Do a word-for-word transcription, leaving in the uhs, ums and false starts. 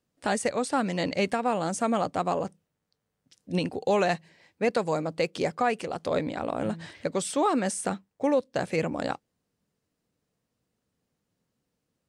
tai se osaaminen ei tavallaan samalla tavalla niin kuin ole vetovoimatekijä kaikilla toimialoilla. Mm. Ja kun Suomessa kuluttajafirmoja